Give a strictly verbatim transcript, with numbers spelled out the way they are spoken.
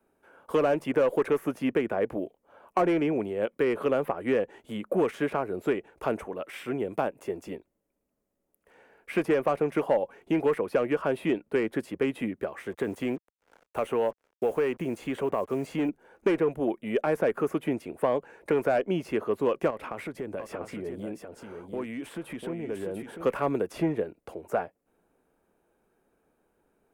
荷兰籍的货车司机被逮捕，二零零五年被荷兰法院以过失杀人罪判处了十年半监禁。事件发生之后，英国首相约翰逊对这起悲剧表示震惊。他说：“我会定期收到更新，内政部与埃塞克斯郡警方正在密切合作调查事件的详细原因。我与失去生命的人和他们的亲人同在。”